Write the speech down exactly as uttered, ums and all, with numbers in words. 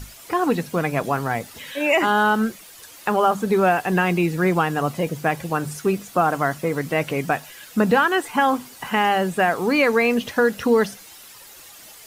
God, we just want to get one right. Yeah. Um, and we'll also do a, a nineties rewind that'll take us back to one sweet spot of our favorite decade. But Madonna's health has uh, rearranged her tour